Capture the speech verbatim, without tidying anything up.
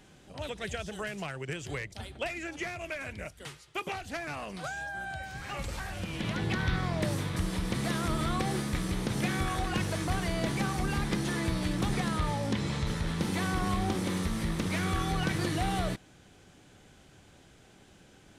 Oh, I look like Jonathan Brandmeier with his wig. Ladies and gentlemen, the Buzzhounds!